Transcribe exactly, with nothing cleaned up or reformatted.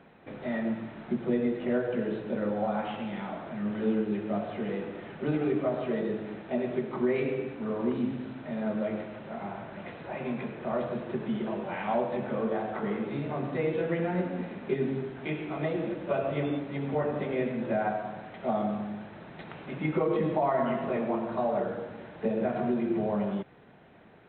And we play these characters that are lashing out and are really, really frustrated, really, really frustrated. And it's a great release and a like uh, exciting catharsis to be allowed to go that crazy on stage every night. Is it's amazing. But the the important thing is, is that um, if you go too far and you play one color, then that's really boring.